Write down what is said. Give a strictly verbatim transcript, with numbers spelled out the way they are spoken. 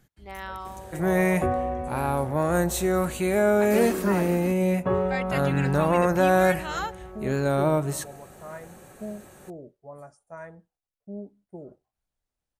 Now. I want you here with me. I know that huh? your love is. One more time. Two, two. One last time. Two, two.